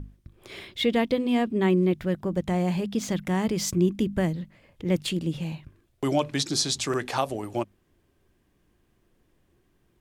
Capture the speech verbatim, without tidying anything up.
Shri Dalton ने अब nine network को बताया है कि सरकार इस नीति पर लचीली है. We want businesses to recover. We want